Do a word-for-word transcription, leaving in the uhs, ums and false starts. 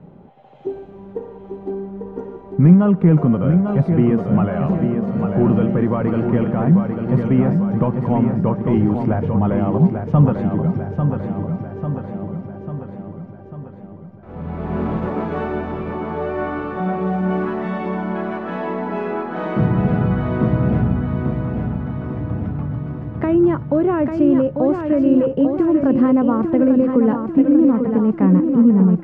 നിങ്ങൾ കേൾക്കുന്നത് S B S Malayalam. കൂടുതൽ പരിപാടികൾ കേൾക്കാൻ S B S dot com dot A U slash Malayalam സന്ദർശിക്കുക സന്ദർശിക്കുക സന്ദർശിക്കുക കഴിഞ്ഞ ഒരാഴ്ചയിലെ ഓസ്ട്രേലിയയിലെ ഏറ്റവും പ്രധാന വാർത്തകളിലേക്കുള്ള തിരിഞ്ഞുനോട്ടത്തിലേക്കാണ് ഇനി നമ്മൾ